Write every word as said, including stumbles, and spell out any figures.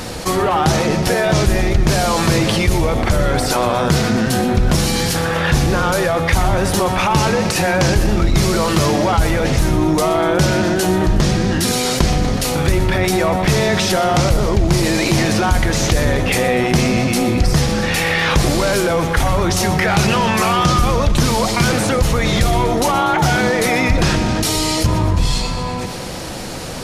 Right building, they'll make you a person. Now you're cosmopolitan, but you don't know why you're doing. They paint your picture with ears like a staircase. Well, of course, you got no mouth to answer for your words.